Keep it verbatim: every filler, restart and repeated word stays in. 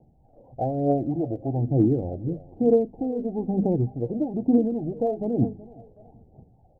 어, 우리가 못 보던 사이에 무클의 토 부분 생성이 됐습니다. 근데 이렇게 되면 우가에서는